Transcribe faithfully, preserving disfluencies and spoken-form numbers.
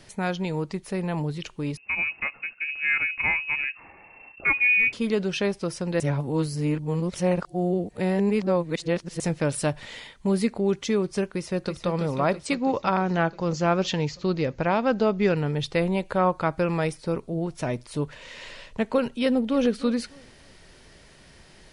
snažniji uticaj na muzičku istoriju. hiljadu šessto osamdeset uz Irbunu crkvu Envidog-Štercesenfelsa. Muziku učio u crkvi Svetog Tome u Leipzigu, a nakon završenih studija prava dobio nameštenje kao kapelmajstor u Zeitzu. Nakon jednog dužeg studijskog